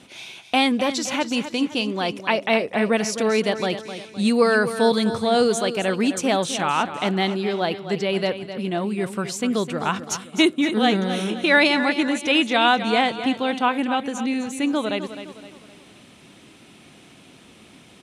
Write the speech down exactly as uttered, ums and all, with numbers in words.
And that and just had just me had thinking, thinking, like, like I, I, I read a story that, like, you were folding clothes, like, at a retail shop, and then you're, like, the day that, you know, your first single dropped, and you're like, here I am working this day job, yet people are talking about this new single that I just...